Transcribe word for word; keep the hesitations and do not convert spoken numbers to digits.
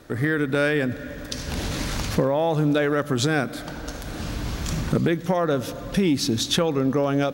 We're here today, and for all whom they represent. A big part of peace is children growing up